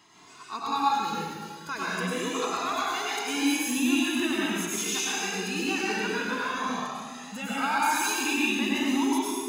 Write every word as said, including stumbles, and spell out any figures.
Apartment. طيب your apartment is near the pyramids. الشقة الجديدة قدام الأهرامات. There are three big bedrooms